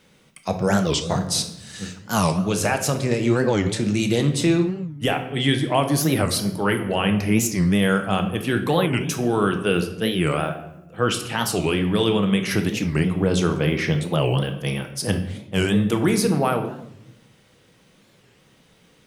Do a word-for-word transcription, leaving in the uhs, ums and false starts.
up around those parts. Um, was that something that you were going to lead into? Yeah, you obviously have some great wine tasting there. Um, if you're going to tour the, the uh, Hearst Castle, well, you really want to make sure that you make reservations well in advance. And, and the reason why